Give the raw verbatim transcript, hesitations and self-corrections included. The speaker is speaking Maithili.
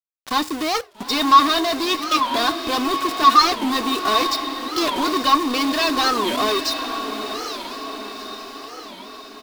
हसदेव जे महानदी एकटा प्रमुख सहायक नदी अछि के उद्गम मेंद्रा गाम में अछि।